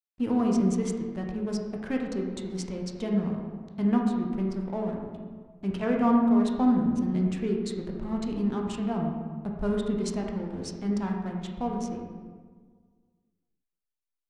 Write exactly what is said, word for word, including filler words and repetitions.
He always insisted that he was accredited to the States General and not to the Prince of Orange, and carried on correspondence and intrigues with the party in Amsterdam, opposed to the stadtholder's anti-French policy.